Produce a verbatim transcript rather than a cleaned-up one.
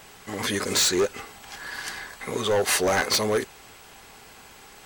I don't know if you can see it. It was all flat. Somebody